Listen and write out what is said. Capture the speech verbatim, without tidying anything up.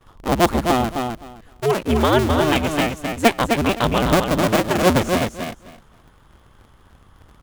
অৱশেষত মোৰ ইমান ভাল লাগিছে যে আপুনি আমাৰ লগত